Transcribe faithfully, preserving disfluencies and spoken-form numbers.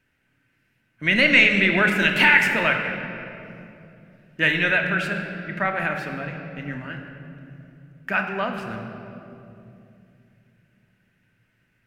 I mean, they may even be worse than a tax collector. Yeah, you know that person? You probably have somebody in your mind. God loves them.